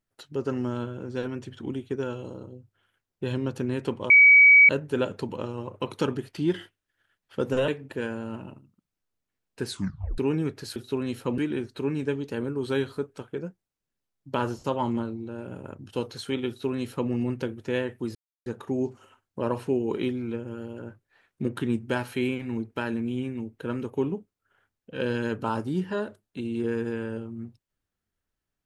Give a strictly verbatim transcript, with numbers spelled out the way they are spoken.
بدل ما زي ما انت بتقولي كده، يا همت ان هي تبقى قد، لا تبقى اكتر بكتير. فده علاج آه، تسويق الكتروني. والتسويق الالكتروني، فالتمويل الالكتروني ده بيتعمل له زي خطة كده، بعد طبعا ما ال- بتوع التسويق الالكتروني يفهموا المنتج بتاعك ويذاكروه، ويعرفوا ايه ال- ممكن يتباع فين ويتباع لمين والكلام ده كله. آه بعديها ي-